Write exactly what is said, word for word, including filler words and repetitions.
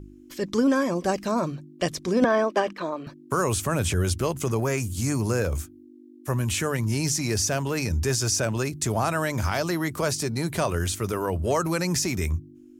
at Blue Nile dot com. That's Blue Nile dot com. Burrow's furniture is built for the way you live. From ensuring easy assembly and disassembly to honoring highly requested new colors for their award-winning seating,